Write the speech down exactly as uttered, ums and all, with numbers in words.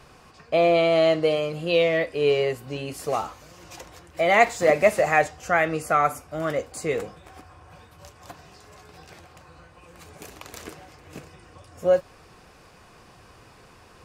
And then here is the slaw. And actually, I guess it has try me sauce on it too. So let's